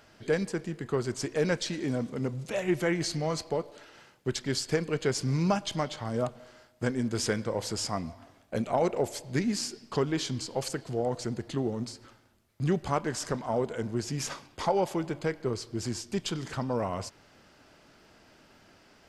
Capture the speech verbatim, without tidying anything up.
Density, because it's the energy in a, in a very, very small spot, which gives temperatures much, much higher than in the center of the sun. And out of these collisions of the quarks and the gluons, new particles come out, and with these powerful detectors, with these digital cameras,